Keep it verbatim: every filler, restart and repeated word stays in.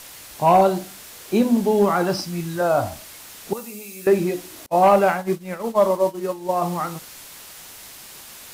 قال امضوا على اسم الله وبه إليه. قال عن ابن عمر رضي الله عنه